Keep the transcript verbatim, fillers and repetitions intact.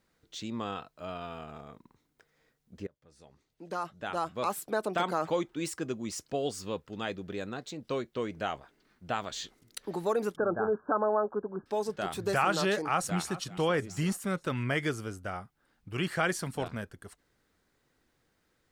че има а, диапазон. Да, да, да. В, аз смятам там, така. Там, който иска да го използва по най-добрия начин, той, той дава. Даваш. Говорим за Тарантино да. и Шамалан, които го използват да. по чудесен Даже, начин. Даже аз да, мисля, че да, той е единствената мегазвезда. Дори Харисън Форд да. не е такъв.